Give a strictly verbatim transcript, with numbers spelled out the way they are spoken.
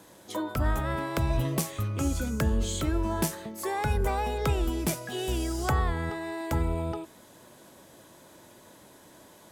重返，遇见你是我最美丽的意外。